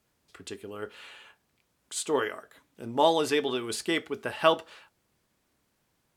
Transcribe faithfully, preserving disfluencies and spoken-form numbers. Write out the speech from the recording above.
particular story arc. And Maul is able to escape with the help